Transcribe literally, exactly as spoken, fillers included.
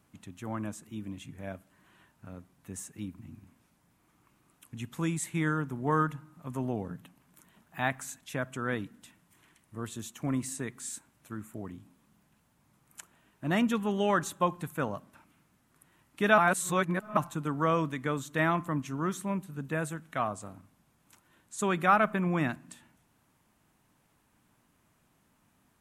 you to join us even as you have uh, this evening. Would you please hear the word of the Lord? Acts chapter eight, verses twenty-six through forty. An angel of the Lord spoke to Philip. Get up to the road that goes down from Jerusalem to the desert Gaza. So he got up and went.